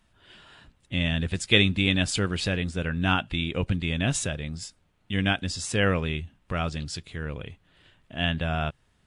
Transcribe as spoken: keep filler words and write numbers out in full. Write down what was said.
And if it's getting D N S server settings that are not the OpenDNS settings, you're not necessarily browsing securely. And uh,